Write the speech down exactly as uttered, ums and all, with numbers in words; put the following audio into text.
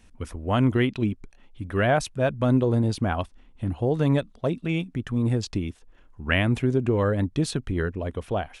With one great leap, he grasped that bundle in his mouth, and holding it lightly between his teeth, ran through the door and disappeared like a flash.